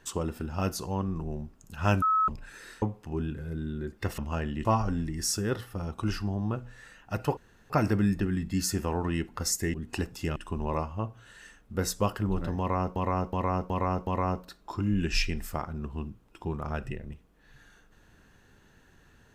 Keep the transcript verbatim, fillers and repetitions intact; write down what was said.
سوالف الهادز اون وهاند والتفهم هاي اللي التفاعل اللي يصير فكلش مهمه. اتوقع ال دبليو دبليو دي سي ضروري يبقى ستيج ثلاث ايام تكون وراها، بس باقي المؤتمرات مرات مرات مرات مرات كلش ينفع انه تكون عادي يعني.